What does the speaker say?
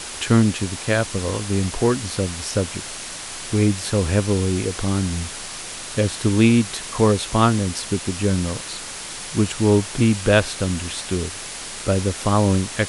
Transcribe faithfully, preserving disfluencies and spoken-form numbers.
returned to the capital, the importance of the subject weighed so heavily upon me as to lead to correspondence with the generals, which will be best understood by the following